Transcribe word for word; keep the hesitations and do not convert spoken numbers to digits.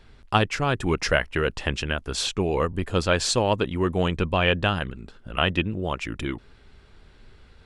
I tried to attract your attention at the store because I saw that you were going to buy a diamond, and I didn't want you to.